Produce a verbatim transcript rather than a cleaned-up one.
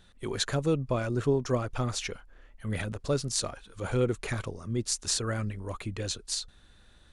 It was covered by a little dry pasture, and we had the pleasant sight of a herd of cattle amidst the surrounding rocky deserts.